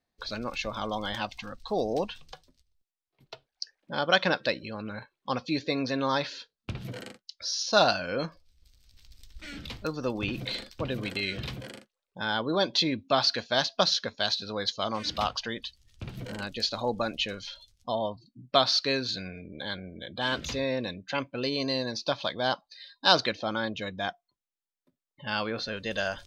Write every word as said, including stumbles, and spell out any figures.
because I'm not sure how long I have to record. Uh, but I can update you on a, on a few things in life. So, over the week, what did we do? Uh, we went to Buskerfest. Buskerfest is always fun on Spark Street. Uh, just a whole bunch of of buskers and, and dancing and trampolining and stuff like that. That was good fun. I enjoyed that. Uh, we also did a